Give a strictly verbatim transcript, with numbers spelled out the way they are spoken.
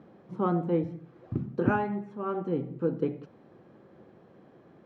zwanzig, dreiundzwanzig Predict